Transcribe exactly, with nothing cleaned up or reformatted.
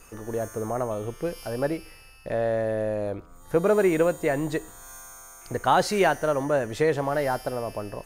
இருக்கக்கூடிய அற்புதமான வகுப்பு. அதே மாதிரி பிப்ரவரி இருபத்தி அஞ்சு இந்த காசி யாத்திரை ரொம்ப விசேஷமான யாத்திரை நம்ம பண்ணுறோம்.